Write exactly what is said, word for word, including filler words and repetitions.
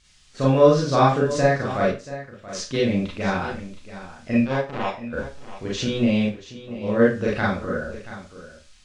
So Moses offered sacrifice, thanksgiving to God, and built an altar, which he named Lord the Conqueror.